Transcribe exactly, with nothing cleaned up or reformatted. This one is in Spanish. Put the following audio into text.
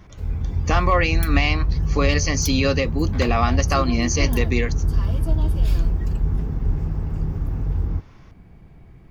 Tambourine Man fue el sencillo debut de la banda estadounidense The Byrds.